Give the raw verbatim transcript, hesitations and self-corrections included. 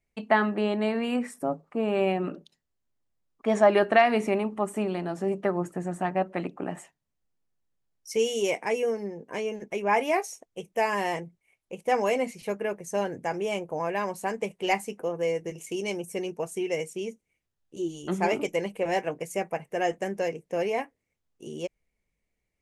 Y también he visto que, que salió otra de Misión Imposible. No sé si te gusta esa saga de películas. Sí, hay un, hay un, hay varias, están, están buenas y yo creo que son también, como hablábamos antes, clásicos de- del cine, Misión Imposible decís, y sabes que Ujú. tenés que verlo, aunque sea para estar al tanto de la historia. Y